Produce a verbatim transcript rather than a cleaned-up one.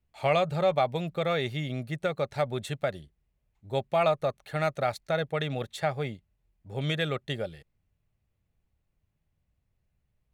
ହଳଧର ବାବୁଙ୍କର ଏହି ଇଙ୍ଗିତ କଥା ବୁଝିପାରି, ଗୋପାଳ ତତ୍କ୍ଷଣାତ୍ ରାସ୍ତାରେ ପଡ଼ି ମୂର୍ଚ୍ଛା ହୋଇ ଭୂମିରେ ଲୋଟିଗଲେ ।